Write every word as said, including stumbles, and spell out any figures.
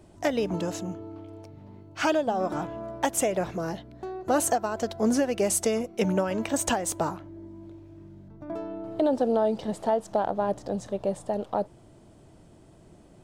erleben dürfen. Hallo Laura, erzähl doch mal, was erwartet unsere Gäste im neuen Kristall-Spa? In unserem neuen Kristall-Spa erwartet unsere Gäste ein Ort